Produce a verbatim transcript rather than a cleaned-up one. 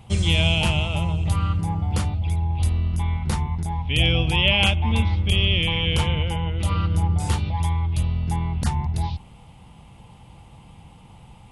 Feel the atmosphere.